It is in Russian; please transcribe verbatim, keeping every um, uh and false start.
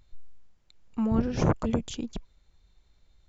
можешь включить